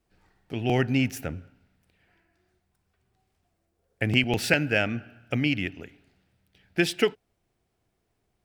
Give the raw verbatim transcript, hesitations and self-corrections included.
The Lord needs them, and he will send them immediately. This took